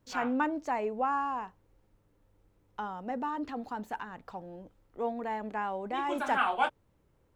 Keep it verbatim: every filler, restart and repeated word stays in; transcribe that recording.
ฉันมั่นใจว่าแม่บ้านทำความสะอาดของโรงแรมเราได้จัด